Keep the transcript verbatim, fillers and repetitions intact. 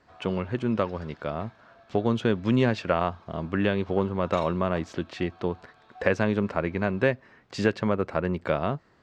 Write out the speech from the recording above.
접종을 해준다고 하니까 보건소에 문의하시라. 아, 물량이 보건소마다 얼마나 있을지 또 대상이 좀 다르긴 한데 지자체마다 다르니까